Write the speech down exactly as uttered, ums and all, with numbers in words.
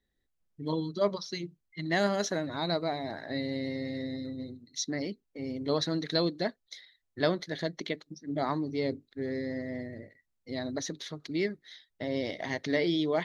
الموضوع بسيط. انما مثلا على بقى آه، اسمها ايه، آه، اللي هو ساوند كلاود ده، لو انت دخلت كده مثلا بقى عمرو دياب، آه، يعني بس بتفهم كبير، آه، هتلاقي